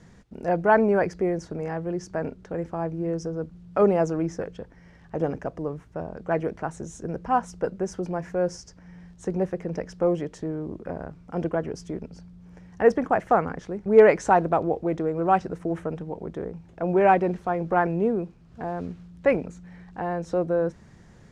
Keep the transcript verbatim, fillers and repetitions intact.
A brand new experience for me. I've really spent twenty-five years as a, only as a researcher. I've done a couple of uh, graduate classes in the past, but this was my first significant exposure to uh, undergraduate students. And it's been quite fun, actually. We're excited about what we're doing. We're right at the forefront of what we're doing. And we're identifying brand new um, things. And so the